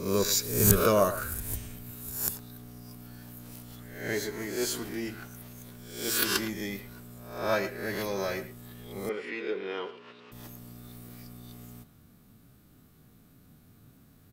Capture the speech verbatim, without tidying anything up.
looks in the dark. Basically, this would be this would be the light, regular light. I'm going to feed them now.